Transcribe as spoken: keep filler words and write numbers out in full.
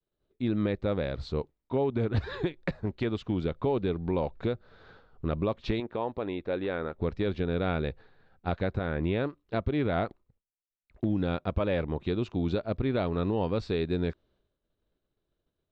il metaverso. Coder, chiedo scusa, Coderblock, una blockchain company italiana, quartier generale a Catania, aprirà una, a Palermo, chiedo scusa, aprirà una nuova sede nel